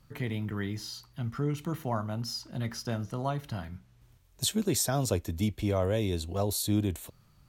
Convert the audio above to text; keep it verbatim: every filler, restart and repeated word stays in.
lubricating grease improves performance and extends the lifetime. This really sounds like the D P R A is well suited for